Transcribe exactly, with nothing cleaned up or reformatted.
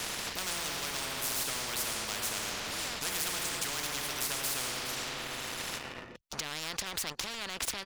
Let me know what you think of Star Wars seven by seven. Thank you so much for joining me for this episode. Diane Thompson, K N X ten.